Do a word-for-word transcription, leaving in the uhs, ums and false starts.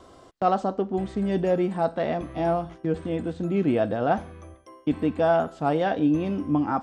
Salah satu fungsinya dari H T M L H I O S-nya itu sendiri adalah ketika saya ingin mengupload